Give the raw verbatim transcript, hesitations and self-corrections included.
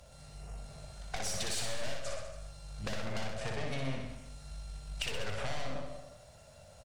از جسارت در مرتبه‌ای که عرفان